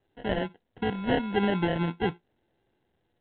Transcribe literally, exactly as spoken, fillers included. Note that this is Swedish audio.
Äh, på rädden med benen upp.